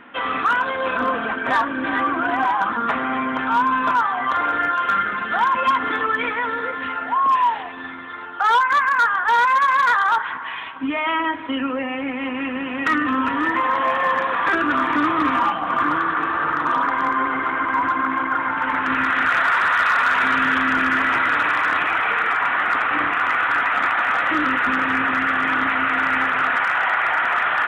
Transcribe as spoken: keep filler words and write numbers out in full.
Yes, it will.